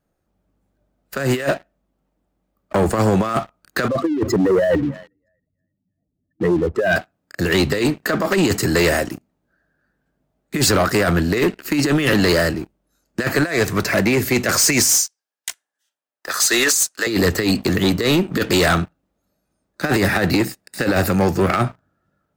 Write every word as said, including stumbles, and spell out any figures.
فهي أو فهما كبقية الليالي، ليلتا العيدين كبقية الليالي، يشرع قيام الليل في جميع الليالي، لكن لا يثبت حديث في تخصيص تخصيص ليلتي العيدين بقيام. هذه أحاديث ثلاثة موضوعة